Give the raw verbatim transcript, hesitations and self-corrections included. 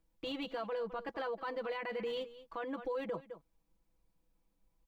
டிவிக்கு அவ்வளவு பக்கத்துல உட்காந்து விளையாடாதடி, கண்ணு போயிடும்.